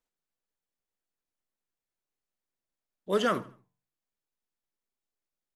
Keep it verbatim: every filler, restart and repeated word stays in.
Hocam